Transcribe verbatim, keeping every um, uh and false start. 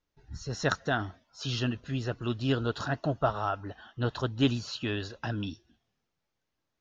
C'est certain, si je ne puis applaudir notre incomparable, notre délicieuse amie.